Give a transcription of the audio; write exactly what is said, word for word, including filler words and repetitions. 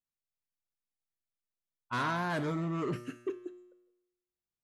Ah, no, no, no.